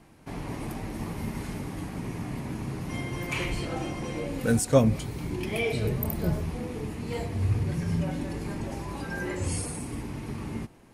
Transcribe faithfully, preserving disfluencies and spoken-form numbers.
Wenn es kommt.